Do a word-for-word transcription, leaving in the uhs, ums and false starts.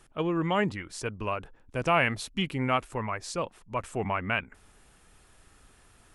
I will remind you, said Blood, that I am speaking not for myself, but for my men.